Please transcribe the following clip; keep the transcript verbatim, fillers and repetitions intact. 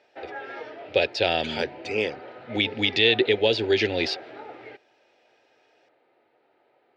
But um, God damn. we we did. It was originally